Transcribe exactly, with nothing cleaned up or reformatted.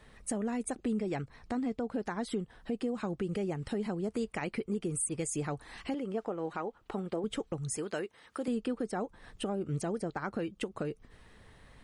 就拉側邊嘅人，但係到佢打算去叫後邊嘅人退後一啲解決呢件事嘅時候，喺另一個路口碰到速龍小隊，佢哋叫佢走，再唔走就打佢捉佢。